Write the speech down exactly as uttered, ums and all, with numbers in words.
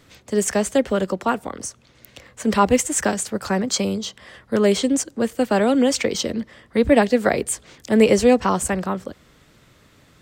to discuss their political platforms. Some topics discussed were climate change, relations with the federal administration, reproductive rights, and the Israel-Palestine conflict.